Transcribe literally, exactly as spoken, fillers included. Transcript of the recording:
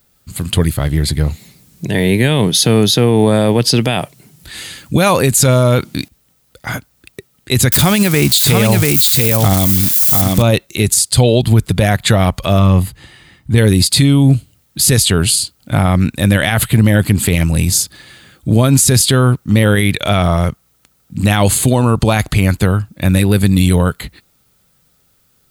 from twenty-five years ago. There you go. So, so uh, what's it about? Well, it's a it's a coming of age tale. Coming of age tale, um, um, but it's told with the backdrop of there are these two sisters, um, and they're African American families. One sister married uh, now former Black Panther, and they live in New York.